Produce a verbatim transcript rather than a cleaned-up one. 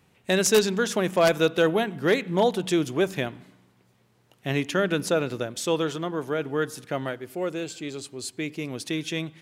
And it says in verse twenty-five that there went great multitudes with him. And he turned and said unto them. So there's a number of red words that come right before this. Jesus was speaking, was teaching.